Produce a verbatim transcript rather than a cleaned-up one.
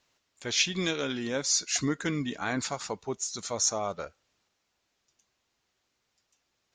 Verschiedene Reliefs schmücken die einfach verputzte Fassade.